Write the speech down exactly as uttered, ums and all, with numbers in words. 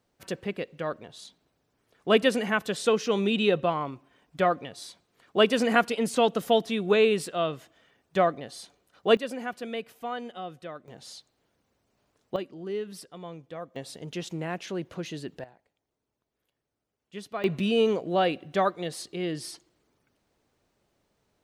to picket darkness. Light doesn't have to social media bomb darkness. Light doesn't have to insult the faulty ways of darkness. Light doesn't have to make fun of darkness. Light lives among darkness and just naturally pushes it back. Just by being light, darkness is